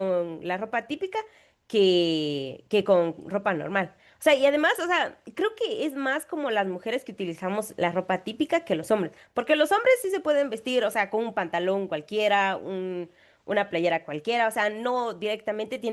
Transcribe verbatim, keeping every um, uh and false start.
con la ropa típica que, que con ropa normal. O sea, y además, o sea, creo que es más como las mujeres que utilizamos la ropa típica que los hombres. Porque los hombres sí se pueden vestir, o sea, con un pantalón cualquiera, un, una playera cualquiera. O sea, no directamente tiene